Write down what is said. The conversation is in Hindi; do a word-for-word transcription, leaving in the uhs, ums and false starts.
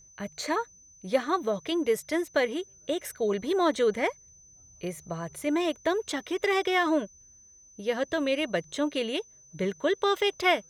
अच्छा, यहाँ वॉकिंग डिस्टेंस पर ही एक स्कूल भी मौजूद है? इस बात से मैं एकदम चकित रह गया हूँ। यह तो मेरे बच्चों के लिए बिलकुल पर्फ़ेक्ट है।